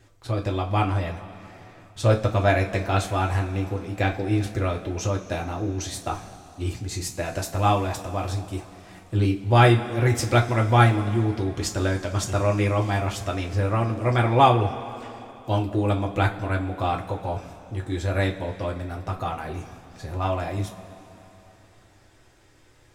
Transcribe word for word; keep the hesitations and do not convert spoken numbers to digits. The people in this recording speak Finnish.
soitella vanhojen soittokavereiden kanssa, vaan hän niin kuin ikään kuin inspiroituu soittajana uusista ihmisistä ja tästä laulajasta varsinkin. Eli vai, Ritchie Blackmoren vaimon YouTubesta löytämästä Ronnie Romerosta, niin se Ron, Romeron laulu on kuulemma Blackmoren mukaan koko nykyisen Rainbow-toiminnan takana, eli se laulaja